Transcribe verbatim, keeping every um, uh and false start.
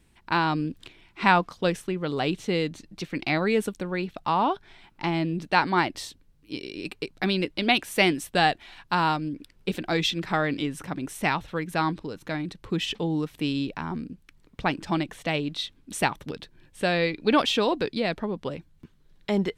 um, how closely related different areas of the reef are. And that might, I mean, it, it makes sense that um, if an ocean current is coming south, for example, it's going to push all of the um, planktonic stage southward. So we're not sure, but yeah, probably. And